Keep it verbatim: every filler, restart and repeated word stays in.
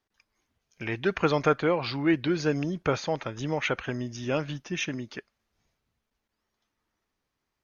Les deux présentateurs jouaient deux amis passant un dimanche après-midi invité chez Mickey.